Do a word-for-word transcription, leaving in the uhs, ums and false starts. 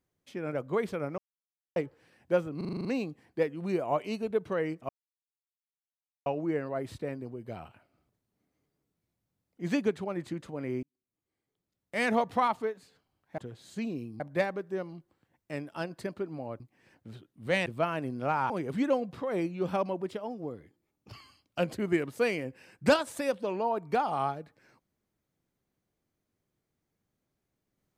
and the grace and the life doesn't mean that we are eager to pray or we're in right standing with God. Ezekiel twenty-two, twenty-eight. And her prophets, after seeing, have dabbed them in untempered mortar, divining lies. If you don't pray, you'll help them with your own word unto them, saying, thus saith the Lord God,